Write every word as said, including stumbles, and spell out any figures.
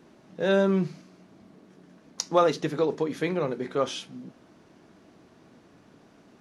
Um, well, it's difficult to put your finger on it because